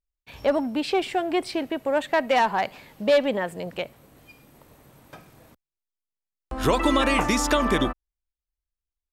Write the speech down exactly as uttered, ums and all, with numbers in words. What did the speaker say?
এবং বিশেষ সঙ্গীত শিল্পী পুরস্কার দেয়া হয় বেবি নাজনীনকে। রকমারের ডিসকাউন্টের